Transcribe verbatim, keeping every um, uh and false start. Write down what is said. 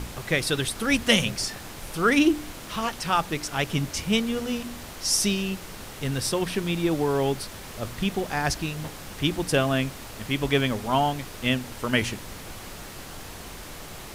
Okay, so there's three things, three hot topics I continually see in the social media worlds of people asking, people telling, and people giving wrong information.